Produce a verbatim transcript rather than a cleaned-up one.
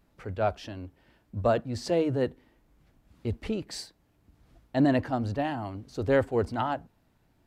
production, but you say that it peaks and then it comes down, so therefore it's not